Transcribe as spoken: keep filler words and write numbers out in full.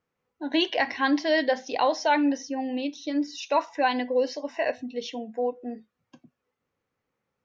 Rieck erkannte, dass die Aussagen des jungen Mädchens Stoff für eine größere Veröffentlichung boten.